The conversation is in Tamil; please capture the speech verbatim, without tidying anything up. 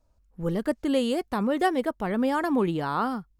உலகத்திலேயே தமிழ்தான் மிகப் பழமையான மொழியா?